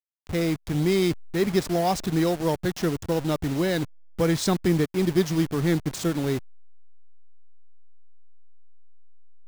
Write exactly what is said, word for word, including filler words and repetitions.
hey, to me, maybe gets lost in the overall picture of a twelve nothing win, but it's something that individually for him could certainly